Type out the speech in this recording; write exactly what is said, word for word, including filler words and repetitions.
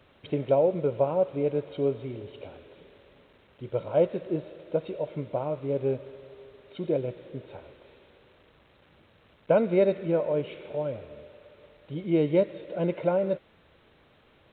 durch den Glauben bewahrt werde zur Seligkeit, die bereitet ist, dass sie offenbar werde zu der letzten Zeit. Dann werdet ihr euch freuen, die ihr jetzt eine kleine